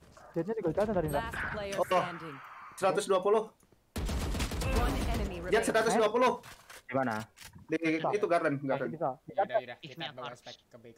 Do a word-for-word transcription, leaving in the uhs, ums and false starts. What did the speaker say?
Jetnya juga kelihatan tadi enggak? Oh, seratus dua puluh. Jet seratus dua puluh. Di mana? Di itu garden, garden. Kita kita kita bawa spek ke B K.